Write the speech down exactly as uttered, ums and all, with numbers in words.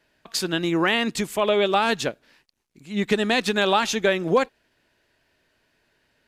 oxen and he ran to follow Elijah. You can imagine Elisha going, what?